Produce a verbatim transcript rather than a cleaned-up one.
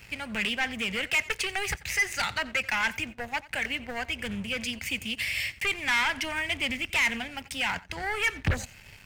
Cappuccino बड़ी वाली दे दी और कैपेचिनो भी सबसे ज़्यादा बेकार थी, बहुत कड़वी, बहुत ही गंदी अजीब सी थी। फिर ना जो उन्होंने दे दी थी कैरमल मकियातो, ये बहुत